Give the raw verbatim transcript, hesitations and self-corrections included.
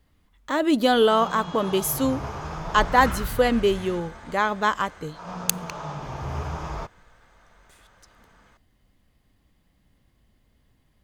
Abidjan lor akpombesu atadifuembeyo garba ate.